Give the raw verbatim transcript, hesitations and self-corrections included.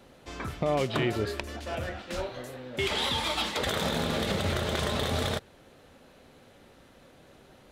Oh, Jesus.